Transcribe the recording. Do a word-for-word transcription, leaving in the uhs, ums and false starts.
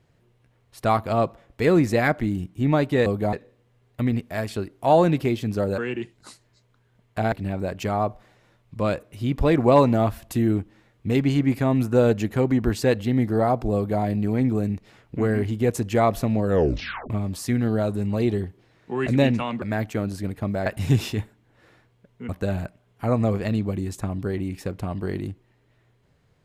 Stock up. Bailey Zappi, he might get. Oh God. I mean, actually, all indications are that Brady I can have that job, but he played well enough to maybe he becomes the Jacoby Brissett, Jimmy Garoppolo guy in New England, where mm-hmm. he gets a job somewhere else um, sooner rather than later. Or he and then Tom Mac Jones is going to come back. yeah. About that, I don't know if anybody is Tom Brady except Tom Brady.